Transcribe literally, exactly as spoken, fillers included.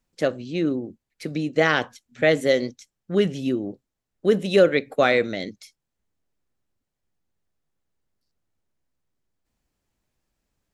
of you to be that present with you, with your requirement.